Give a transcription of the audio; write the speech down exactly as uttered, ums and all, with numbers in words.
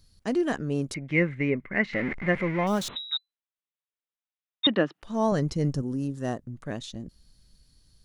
I do not mean to give the impression that the law... Does Paul intend to leave that impression?